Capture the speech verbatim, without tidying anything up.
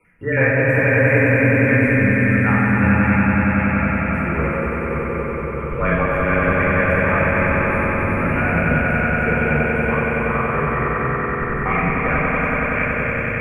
Yeah, it's a not to play off of that. I think that's a lot of